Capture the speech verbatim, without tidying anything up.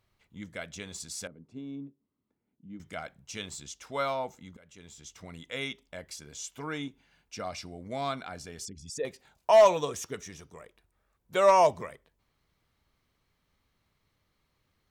You've got Genesis seventeen. You've got Genesis twelve. You've got Genesis twenty-eight, Exodus three, Joshua one, Isaiah sixty-six. All of those scriptures are great. They're all great.